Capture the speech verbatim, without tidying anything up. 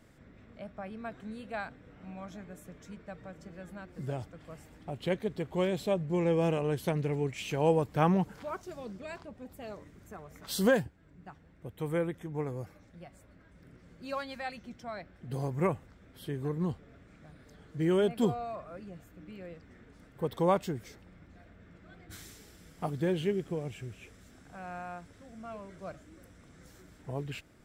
E pa ima knjiga, može da se čita, pa će da znate zašto kosti. A čekajte, koji je sad bulevar Aleksandra Vučića? Ovo tamo? Počevo od Blata pa celo sad. Sve? Da. Pa to veliki bulevar. Jeste. I on je veliki čovjek. Dobro, sigurno. Bio je tu? Jeste, bio je. Kod Kovačevića? A gde živi Kovačević? Tu malo gore. Ovdje što?